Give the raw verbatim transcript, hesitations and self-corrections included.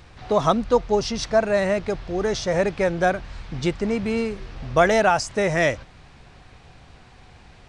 तो हम तो कोशिश कर रहे हैं कि पूरे शहर के अंदर जितनी भी बड़े रास्ते हैं